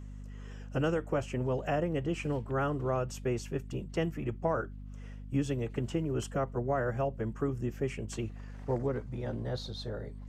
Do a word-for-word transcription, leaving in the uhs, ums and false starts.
Another question, will adding additional ground rod space fifteen, ten feet apart using a continuous copper wire help improve the efficiency, or would it be unnecessary?